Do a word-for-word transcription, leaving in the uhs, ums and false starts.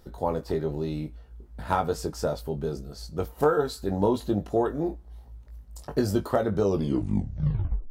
quantitatively have a successful business. The first and most important is the credibility of you.